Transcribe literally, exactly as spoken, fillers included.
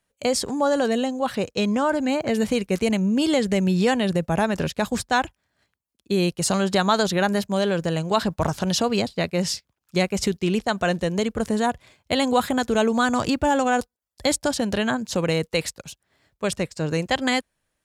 es un modelo del lenguaje enorme, es decir, que tiene miles de millones de parámetros que ajustar, y que son los llamados grandes modelos del lenguaje por razones obvias, ya que, es, ya que se utilizan para entender y procesar el lenguaje natural humano, y para lograr esto se entrenan sobre textos. Pues textos de internet,